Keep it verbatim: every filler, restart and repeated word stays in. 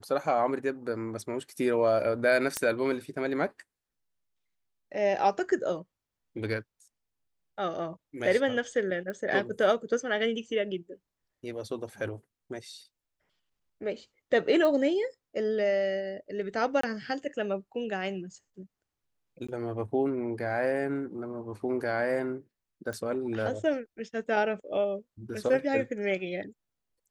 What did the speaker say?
بصراحة عمرو دياب ما بسمعوش كتير. هو ده نفس الألبوم اللي فيه تملي معاك؟ آه، اعتقد اه. بجد؟ اه اه ماشي. تقريبا نفس ال نفس ال انا صدف. كنت اه كنت بسمع الاغاني دي كتير جدا. يبقى صدف حلو. ماشي. ماشي، طب ايه الاغنيه اللي, اللي بتعبر عن حالتك لما بتكون جعان مثلا؟ لما بكون جعان لما بكون جعان ده سؤال. حاسه مش هتعرف اه، ده بس انا سؤال في حاجه حلو. في دماغي يعني.